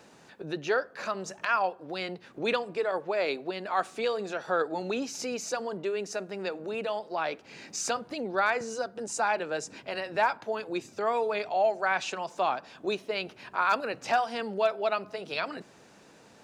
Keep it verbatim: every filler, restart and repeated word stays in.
The jerk comes out when we don't get our way, when our feelings are hurt, when we see someone doing something that we don't like. Something rises up inside of us, and at that point, we throw away all rational thought. We think, I'm going to tell him what, what I'm thinking. I'm going to